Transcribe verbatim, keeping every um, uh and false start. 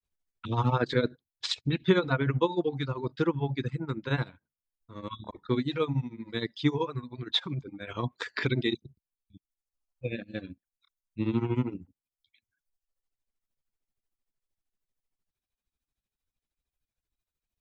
아 제가 밀푀유 나베를 먹어보기도 하고 들어보기도 했는데 어 그 이름의 기원은 오늘 처음 듣네요. 그 그런 게 예예. 음.